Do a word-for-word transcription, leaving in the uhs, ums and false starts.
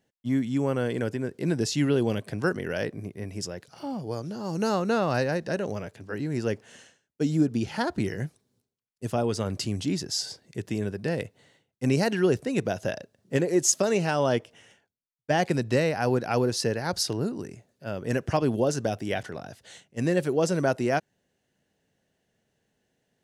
you you want to, you know, at the end of this, you really want to convert me, right? And, he, and he's like, oh, well, no, no, no, I, I, I don't want to convert you. And he's like, but you would be happier if I was on Team Jesus at the end of the day. And he had to really think about that. And it's funny how, like, back in the day, I would I would have said, absolutely. Um, and it probably was about the afterlife. And then if it wasn't about the afterlife,